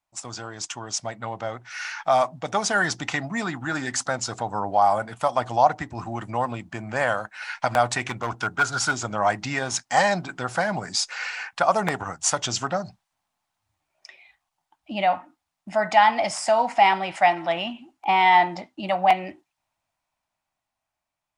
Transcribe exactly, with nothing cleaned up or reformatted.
those areas tourists might know about. Uh, but those areas became really, really expensive over a while. And it felt like a lot of people who would have normally been there have now taken both their businesses and their ideas and their families to other neighborhoods, such as Verdun. You know, Verdun is so family friendly. And, you know, when